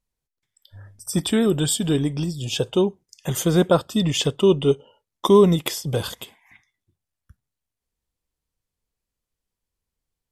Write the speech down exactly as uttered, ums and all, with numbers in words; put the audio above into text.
Située au-dessus de l'église du château, elle faisait partie du château de Königsberg.